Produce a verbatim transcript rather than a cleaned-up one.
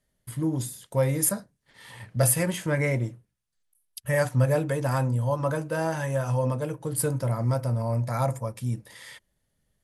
فلوس كويسه، بس هي مش في مجالي، هي في مجال بعيد عني. هو المجال ده هي هو مجال الكول سنتر عامه، هو انت عارفه اكيد.